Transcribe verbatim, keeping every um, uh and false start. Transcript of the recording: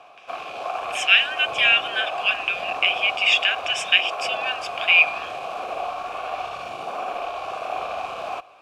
zweihundert Jahre nach Gründung erhielt die Stadt das Recht zur Münzprägung.